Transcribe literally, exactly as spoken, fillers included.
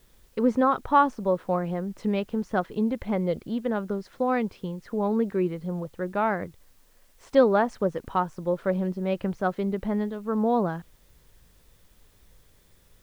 It was not possible for him to make himself independent even of those Florentines who only greeted him with regard. Still less was it possible for him to make himself independent of Romola.